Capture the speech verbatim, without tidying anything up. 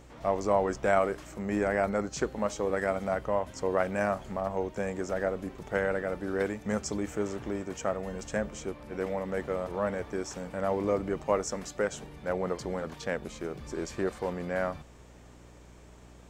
I was always doubted. For me, I got another chip on my shoulder I got to knock off. So right now, my whole thing is I got to be prepared. I got to be ready mentally, physically to try to win this championship. If they want to make a run at this, and, and I would love to be a part of something special. That window to win the championship is here for me now.